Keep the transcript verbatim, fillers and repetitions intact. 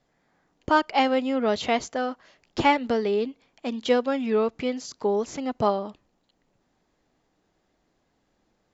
Park Avenue Rochester Campbell Lane and German European School Singapore